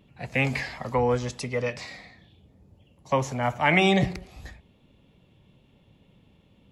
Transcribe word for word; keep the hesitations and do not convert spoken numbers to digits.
I think our goal is just to get it close enough. I mean,